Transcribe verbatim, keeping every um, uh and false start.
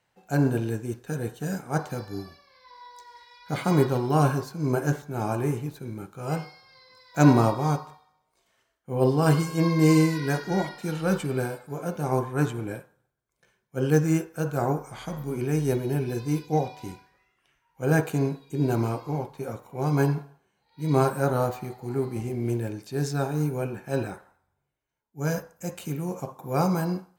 أن الذي ترك عتب، فحمد الله ثم أثنى عليه ثم قال: أما بعد، والله إني لأعطي الرجل وأدع الرجل، والذي أدع أحب إلي من الذي أعطي، ولكن إنما أعطي أقواما لما أرى في قلوبهم من الجزع والهلع، وأكل أقواما